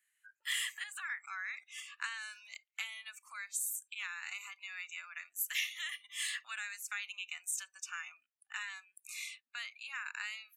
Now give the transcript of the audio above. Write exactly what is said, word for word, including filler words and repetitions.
Those aren't art. Um, and of course, yeah, I had no idea what I was what I was fighting against at the time. Um, but yeah, I've